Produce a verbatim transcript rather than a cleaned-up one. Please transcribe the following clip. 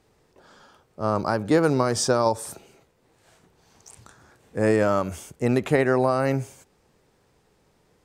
Um, I've given myself a um, indicator line